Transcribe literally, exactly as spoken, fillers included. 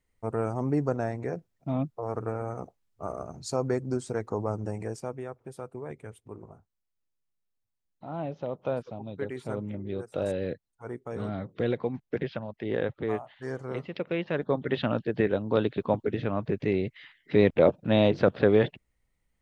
और हम भी बनाएंगे। हाँ। और अ, अ, सब एक दूसरे को बांधेंगे। ऐसा भी आपके साथ हुआ है क्या स्कूल में? हाँ, ऐसा होता है, सामाजिक कंपटीशन अक्षर में भी जैसा होता है। हरीफाई हाँ, होती है। पहले कंपटीशन होती है, फिर हाँ फिर। ऐसी तो कई सारी कंपटीशन होती थी, रंगोली की कंपटीशन होती थी। फिर अपने हिसाब से वेस्ट